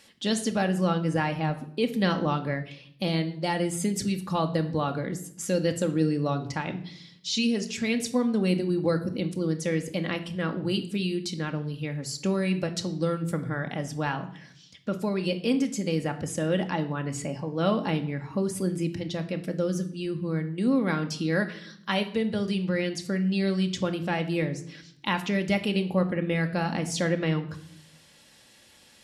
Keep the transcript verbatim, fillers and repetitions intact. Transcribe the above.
just about as long as I have, if not longer. And that is since we've called them bloggers. So that's a really long time. She has transformed the way that we work with influencers, and I cannot wait for you to not only hear her story, but to learn from her as well. Before we get into today's episode, I want to say hello. I am your host, Lindsay Pinchuk, and for those of you who are new around here, I've been building brands for nearly twenty-five years. After a decade in corporate America, I started my own